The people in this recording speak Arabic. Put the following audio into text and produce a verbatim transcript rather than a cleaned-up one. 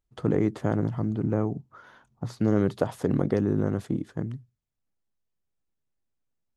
ولقيت فعلا الحمد لله، وحاسس ان انا مرتاح في المجال اللي انا فيه، فاهمني.